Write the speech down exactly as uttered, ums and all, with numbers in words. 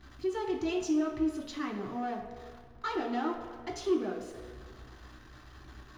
She's like a dainty little piece of china, or a, I don't know, a tea rose.